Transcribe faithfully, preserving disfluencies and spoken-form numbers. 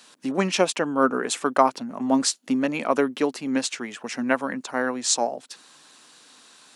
The Winchester murder is forgotten amongst the many other guilty mysteries which are never entirely solved.